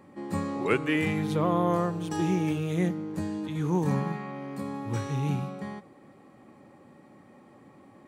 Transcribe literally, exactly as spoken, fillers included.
Would these arms be in your way?